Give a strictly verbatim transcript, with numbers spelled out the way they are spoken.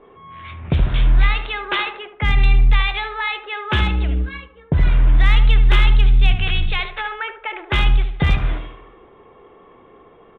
Лайки, лайки, комментарии, лайки, лайки. Зайки, зайки, все кричат, что мы как зайки.